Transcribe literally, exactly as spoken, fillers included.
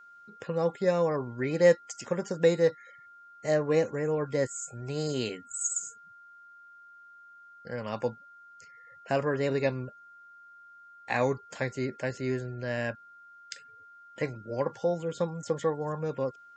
Pinocchio or read it. You could have just made it a wait riddle that sneeze. I don't know, but Pelipper was able to get him out thanks to, thanks to using, uh, I think, water pulse or something, some sort of water move, but